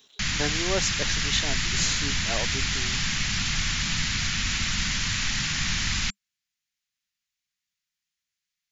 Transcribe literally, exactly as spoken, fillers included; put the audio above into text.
The newest exhibition is Suite L B two.